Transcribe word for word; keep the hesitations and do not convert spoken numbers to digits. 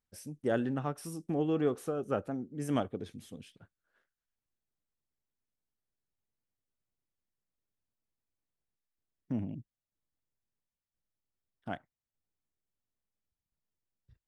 Diğerlerine haksızlık mı olur, yoksa zaten bizim arkadaşımız sonuçta. Hı hı. Hayır.